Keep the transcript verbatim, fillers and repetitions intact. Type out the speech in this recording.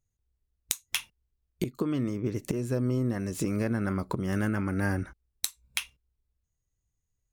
ikumi n'ibiri teeza amaina nizingana na makumi ana na munaana.